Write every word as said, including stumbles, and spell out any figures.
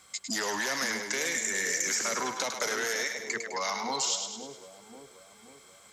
Y obviamente eh, esa ruta prevé que podamos